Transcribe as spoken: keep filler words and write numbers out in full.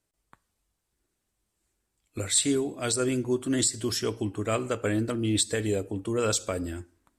L'Arxiu ha esdevingut una institució cultural depenent del Ministeri de Cultura d'Espanya.